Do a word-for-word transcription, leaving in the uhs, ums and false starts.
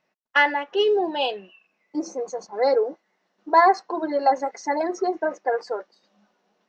En aquell moment, i sense saber-ho, va descobrir les excel·lències dels calçots.